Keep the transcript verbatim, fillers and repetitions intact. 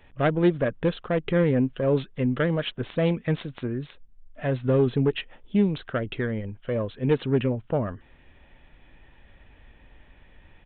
But I believe that this criterion fails in very much the same instances as those in which Hume's criterion fails in its original form.